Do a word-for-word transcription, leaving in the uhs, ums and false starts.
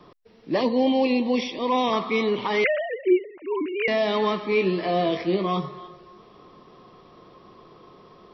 لهم البشرى في الحياة وفي الآخرة